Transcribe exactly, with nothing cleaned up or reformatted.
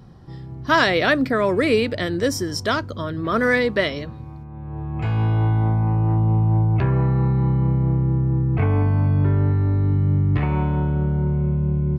Hi, I'm Carol Reeb, and this is Doc on Monterey Bay.